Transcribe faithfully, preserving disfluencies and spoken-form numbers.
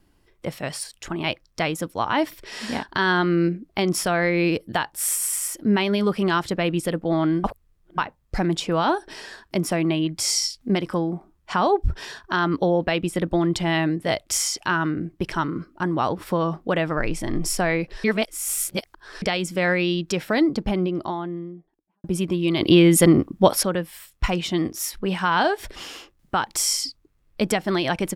their first twenty-eight days of life. Yeah. Um, and so that's mainly looking after babies that are born quite premature and so need medical help, um, or babies that are born term that um, become unwell for whatever reason. So your vet's days vary different depending on how busy the unit is and what sort of patients we have. But it definitely, like, it's